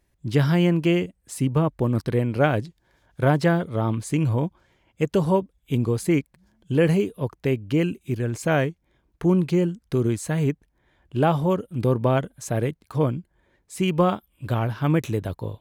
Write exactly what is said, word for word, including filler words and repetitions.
ᱡᱟᱦᱟᱭᱮᱱᱜᱮ, ᱥᱤᱵᱟ ᱯᱚᱱᱚᱛ ᱨᱮᱱ ᱨᱟᱡᱽ ᱨᱟᱡᱟ ᱨᱟᱢ ᱥᱤᱝᱦᱚ ᱮᱛᱚᱦᱚᱵ ᱤᱝᱜᱚᱼᱥᱤᱠ ᱞᱟᱹᱲᱦᱟᱹᱭ ᱚᱠᱛᱮ ᱜᱮᱞ ᱤᱨᱟᱹᱞ ᱥᱟᱭ ᱯᱩᱱᱜᱮᱞ ᱛᱩᱨᱩᱭ ᱥᱟᱹᱦᱤᱛ ᱞᱟᱦᱳᱨ ᱫᱚᱨᱵᱟᱨ ᱥᱟᱨᱮᱪ ᱠᱷᱚᱱ ᱥᱤᱵ ᱟᱜ ᱜᱟᱲ ᱦᱟᱢᱮᱴ ᱞᱮᱫᱟ ᱠᱚ ᱾